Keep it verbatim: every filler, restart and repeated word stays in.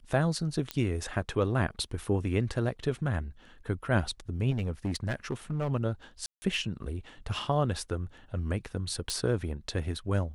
Thousands of years had to elapse before the intellect of man could grasp the meaning of these natural phenomena sufficiently to harness them and make them subservient to his will.